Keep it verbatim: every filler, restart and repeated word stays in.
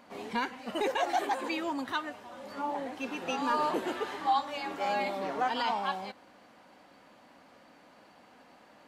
ฮะวิวมึงเข้าเข้ากินพี่ติ๊กมาร้องเองเลยอะไร